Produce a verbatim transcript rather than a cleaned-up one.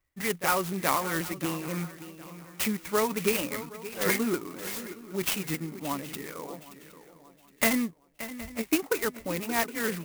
one hundred thousand dollars a game to throw the game, to lose, which he didn't want to do. And, and I think what you're pointing at here is